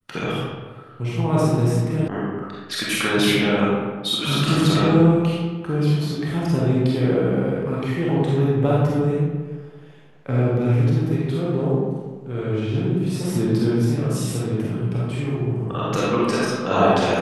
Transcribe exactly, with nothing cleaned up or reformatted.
Franchement, là, c'est c'est terrible. Est-ce que tu connais celui-là, ce, Un ce draft-là? castilloc, collection Secraft avec euh, un cuir entouré de bâtonnets. Euh, bah, je vais être honnête avec toi, non. Euh, j'ai jamais vu ça. Ça doit être, euh, tu sais, si ça doit être une peinture ou un. Un tableau peut-être? Ah ouais,